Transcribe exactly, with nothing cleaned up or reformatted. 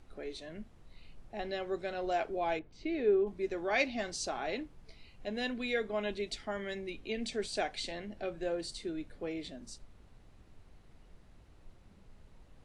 equation. And then we're going to let y two be the right-hand side. And then we are going to determine the intersection of those two equations.